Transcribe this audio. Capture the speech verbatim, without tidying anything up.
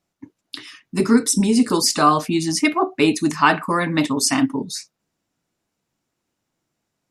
The group's musical style fuses hip-hop beats with hardcore and metal samples.